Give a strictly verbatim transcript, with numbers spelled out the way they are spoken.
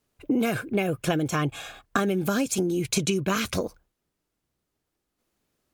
No, no, Clementine. I'm inviting you to do battle.